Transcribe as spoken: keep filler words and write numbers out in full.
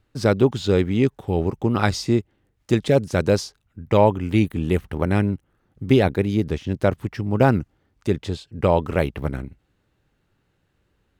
زدُک زٲویہِ کھووُر کُن آسہِ تیٚلہِ چھِ اتھ زدس ڈاگ لیگ لیٚفٹ ونان بیٚیہِ اگر یہِ دٔچھنہِ طرفہٕ چھُ مُڑان تیٚلہِ چھِس ڈاگ رایٹ ونان۔